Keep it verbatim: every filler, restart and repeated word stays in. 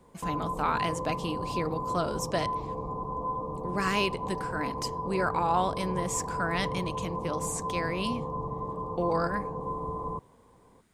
Final thought as Becky here will close, but ride the current. We are all in this current, and it can feel scary or